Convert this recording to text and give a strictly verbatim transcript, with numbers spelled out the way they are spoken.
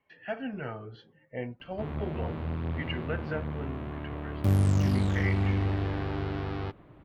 Heaven Knows and Told the World feature Led Zeppelin guitarist Jimmy Page.